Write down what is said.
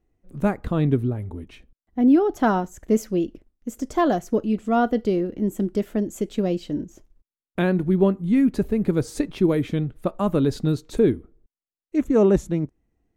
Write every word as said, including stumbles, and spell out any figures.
That kind of language. And your task this week is to tell us what you'd rather do in some different situations. And we want you to think of a situation for other listeners too. If you're listening